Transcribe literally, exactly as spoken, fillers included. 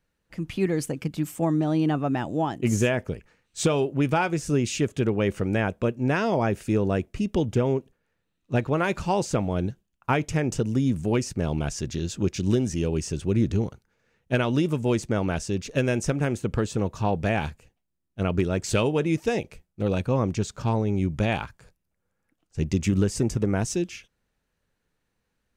computers that could do four million of them at once. Exactly. So we've obviously shifted away from that. But now I feel like people don't, like when I call someone, I tend to leave voicemail messages, which Lindsay always says, what are you doing? And I'll leave a voicemail message. And then sometimes the person will call back and I'll be like, so what do you think? And they're like, oh, I'm just calling you back. Say, did you listen to the message?